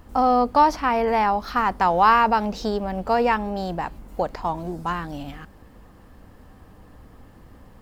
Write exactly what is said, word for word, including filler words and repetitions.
เออก็ใช้แล้วค่ะแต่ว่าบางทีมันก็ยังมีแบบปวดท้องอยู่บ้างอย่างเงี้ย